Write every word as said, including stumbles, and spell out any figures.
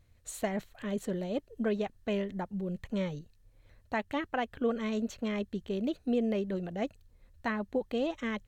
self isolate រយៈពេលដប់បួនថ្ងៃតើការផ្ដាច់ខ្លួនឯងឆ្ងាយពីគេនេះមានន័យដូចម្ដេចតើពួកគេអាច